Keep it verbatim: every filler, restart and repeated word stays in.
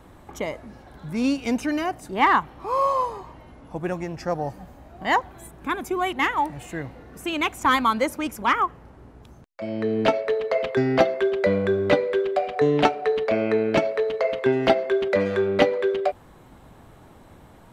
It. The internet? Yeah. Hope we don't get in trouble. Well, it's kind of too late now. That's true. See you next time on this week's Wow.